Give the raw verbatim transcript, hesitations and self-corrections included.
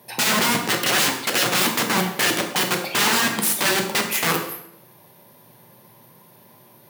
to obtain historical truth.